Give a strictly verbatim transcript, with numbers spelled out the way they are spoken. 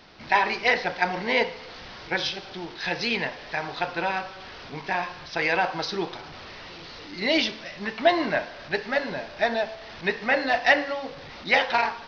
بتاع الرئاسه بتاع مرناد رجعتوا خزينه بتاع مخدرات وبتاع سيارات مسروقه. يجب نتمنى نتمنى انا نتمنى انه يقع